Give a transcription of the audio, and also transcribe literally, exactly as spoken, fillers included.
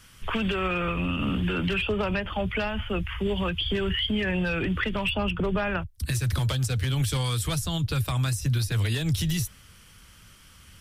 Beaucoup de, de, de choses à mettre en place pour qu'il y ait aussi une, une prise en charge globale. Et cette campagne s'appuie donc sur soixante pharmacies de Sévrienne qui disent